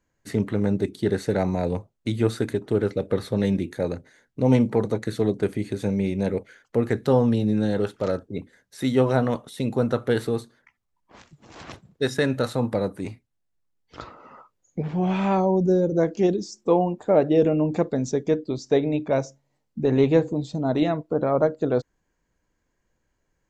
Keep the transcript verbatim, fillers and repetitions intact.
simplemente quiere ser amado. Y yo sé que tú eres la persona indicada. No me importa que solo te fijes en mi dinero, porque todo mi dinero es para ti. Si yo gano cincuenta pesos, sesenta son para ti. Wow, de verdad que eres todo un caballero. Nunca pensé que tus técnicas de ligue funcionarían, pero ahora que lo